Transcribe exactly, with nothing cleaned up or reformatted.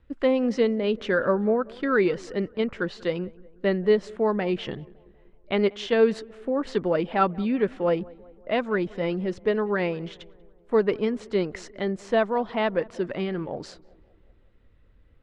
Things in nature are more curious and interesting than this formation, and it shows forcibly how beautifully everything has been arranged for the instincts and several habits of animals.